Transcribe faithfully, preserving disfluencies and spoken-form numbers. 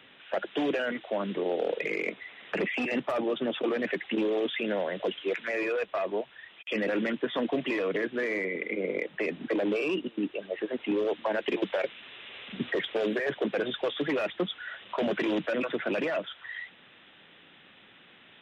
facturan, cuando eh, reciben pagos no solo en efectivo, sino en cualquier medio de pago, generalmente son cumplidores de, eh, de, de la ley y en ese sentido van a tributar después de descontar esos costos y gastos como tributan los asalariados.